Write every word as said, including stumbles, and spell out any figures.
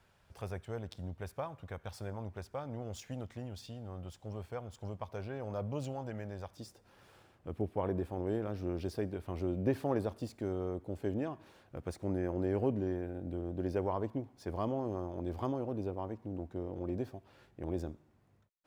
très actuelles et qui ne nous plaisent pas, en tout cas personnellement ne nous plaisent pas. Nous, on suit notre ligne aussi de ce qu'on veut faire, de ce qu'on veut partager. On a besoin d'aimer les artistes pour pouvoir les défendre. Vous voyez, là, je, j'essaye de, enfin, je défends les artistes que, qu'on fait venir parce qu'on est, on est heureux de les, de, de les avoir avec nous. C'est vraiment, on est vraiment heureux de les avoir avec nous, donc on les défend et on les aime.